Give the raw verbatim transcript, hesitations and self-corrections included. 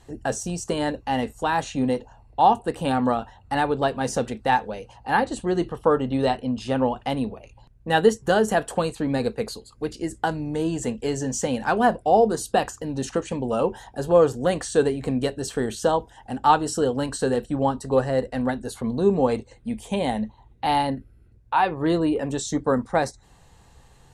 a C-stand and a flash unit off the camera, and I would light my subject that way. And I just really prefer to do that in general anyway. Now this does have twenty-three megapixels, which is amazing, it is insane. I will have all the specs in the description below, as well as links so that you can get this for yourself, and obviously a link so that if you want to go ahead and rent this from Lumoid, you can. And I really am just super impressed.